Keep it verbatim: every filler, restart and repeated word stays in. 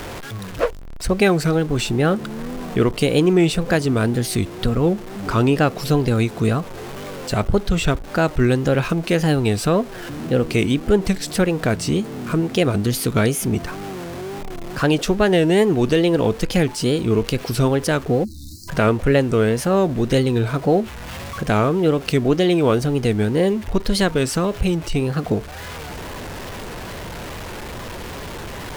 소개 영상을 보시면 이렇게 애니메이션까지 만들 수 있도록 강의가 구성되어 있고요. 자, 포토샵과 블렌더를 함께 사용해서 이렇게 이쁜 텍스처링까지 함께 만들 수가 있습니다. 강의 초반에는 모델링을 어떻게 할지 이렇게 구성을 짜고, 그 다음 블렌더에서 모델링을 하고, 그 다음 이렇게 모델링이 완성이 되면은 포토샵에서 페인팅하고,